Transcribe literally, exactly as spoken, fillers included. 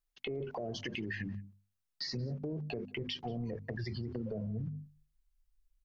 State Constitution: Singapore kept its own executive government.